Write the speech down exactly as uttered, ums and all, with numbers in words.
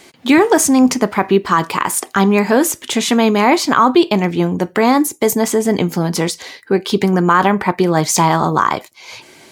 You're listening to the Preppy Podcast. I'm your host, Patricia May Marish, and I'll be interviewing the brands, businesses, and influencers who are keeping the modern preppy lifestyle alive.